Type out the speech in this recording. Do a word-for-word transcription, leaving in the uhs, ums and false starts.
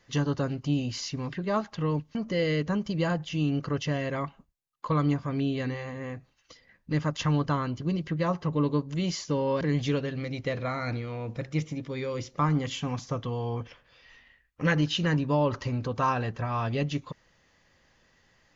viaggiato tantissimo, più che altro tante- tanti viaggi in crociera con la mia famiglia, ne, ne facciamo tanti, quindi più che altro quello che ho visto era il giro del Mediterraneo, per dirti tipo io in Spagna ci sono stato una decina di volte in totale tra viaggi